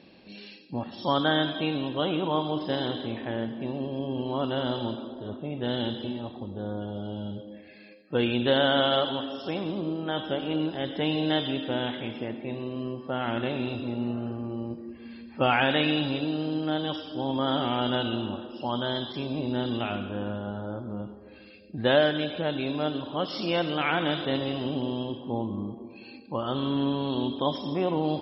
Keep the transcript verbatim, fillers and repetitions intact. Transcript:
محصنات غير مسافحات ولا متخذات أخدان فإذا أحصن فإن أتين بفاحشة فعليهن فعليهن نصف ما على المحصنات من العذاب ذلك لمن خشي العنة منكم وأن تصبروا